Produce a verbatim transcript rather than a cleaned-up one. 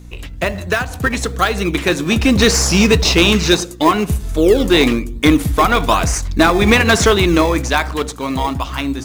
And that's pretty surprising because we can just see the change just unfolding in front of us. Now, we may not necessarily know exactly what's going on behind the